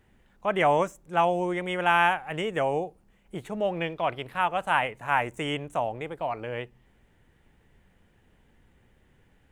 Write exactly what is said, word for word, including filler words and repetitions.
ก็เดี๋ยวเรายังมีเวลาอันนี้เดี๋ยวอีกชั่วโมงหนึ่งก่อนกินข้าวก็ถ่ายถ่ายซีนสองนี่ไปก่อนเลย